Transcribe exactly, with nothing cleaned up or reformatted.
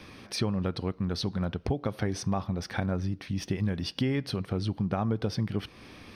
Aktion unterdrücken, das sogenannte Pokerface machen, dass keiner sieht, wie es dir innerlich geht und versuchen damit das in den Griff